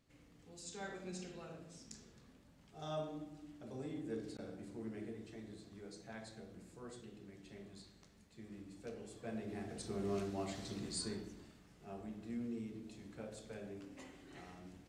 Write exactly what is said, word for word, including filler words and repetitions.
We'll start with Mister Blevins. Um, I believe that uh, before we make any changes to the U S tax code, we first need to make changes to the federal spending habits going on in Washington, D C Uh, we do need to cut spending um,